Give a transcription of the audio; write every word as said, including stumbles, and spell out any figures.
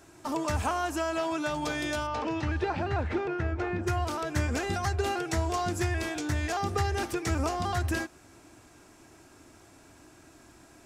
هو حاز الأولوية ورجح له كل ميزان في عدل الموازين اللي يا بنت مهاتن.